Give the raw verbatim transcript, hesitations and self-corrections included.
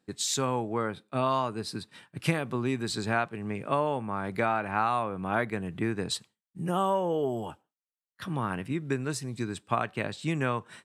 It's so worse. Oh, this is, I can't believe this is happening to me. Oh my God, how am I going to do this? No. Come on. If you've been listening to this podcast, you know